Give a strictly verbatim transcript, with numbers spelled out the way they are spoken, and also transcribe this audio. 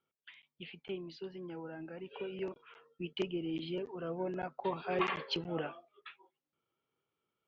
gifite imisozi nyaburanga ariko iyo witegereje urabona ko hari ikibura